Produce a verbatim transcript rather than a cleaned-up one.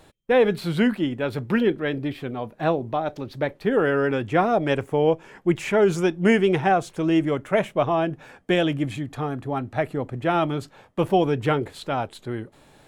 David Suzuki does a brilliant rendition of Al Bartlett's bacteria in a jar metaphor, which shows that moving house to leave your trash behind barely gives you time to unpack your pyjamas before the junk starts to